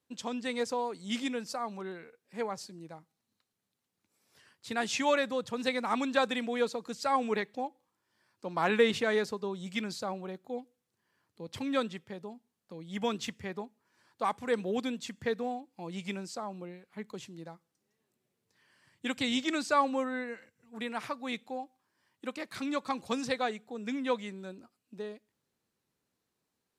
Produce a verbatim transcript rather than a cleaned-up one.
전쟁에서 이기는 싸움을 해왔습니다. 지난 시월에도 전 세계 남은 자들이 모여서 그 싸움을 했고, 또 말레이시아에서도 이기는 싸움을 했고, 또 청년 집회도, 또 이번 집회도, 또 앞으로의 모든 집회도 이기는 싸움을 할 것입니다. 이렇게 이기는 싸움을 우리는 하고 있고, 이렇게 강력한 권세가 있고 능력이 있는데